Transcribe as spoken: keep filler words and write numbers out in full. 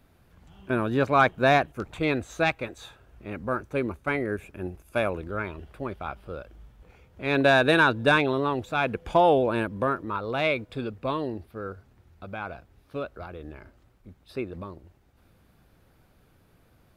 And I was just like that for ten seconds, and it burnt through my fingers and fell to the ground, twenty-five foot. And uh, then I was dangling alongside the pole, and it burnt my leg to the bone for about a foot right in there. You can see the bone.